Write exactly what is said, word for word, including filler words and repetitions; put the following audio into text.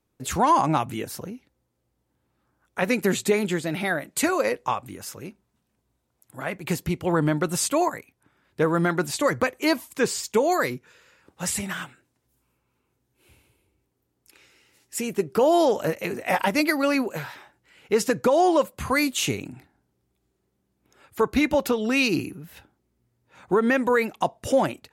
It's wrong, obviously. I think there's dangers inherent to it, obviously, right? Because people remember the story. They remember the story. But if the story, let's see now. See, the goal, I think it really is the goal of preaching for people to leave remembering a point,